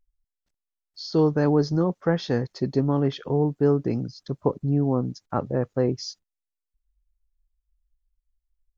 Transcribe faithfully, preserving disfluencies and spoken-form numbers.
So there was no pressure to demolish old buildings to put new ones at their place.